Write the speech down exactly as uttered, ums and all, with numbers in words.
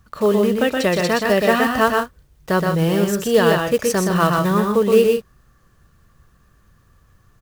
खोलने पर चर्चा कर रहा था, तब मैं उसकी आर्थिक संभावनाओं को ले